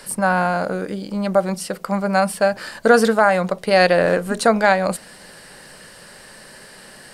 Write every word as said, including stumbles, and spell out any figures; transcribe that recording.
Na, i nie bawiąc się w konwenanse, rozrywają papiery, wyciągają.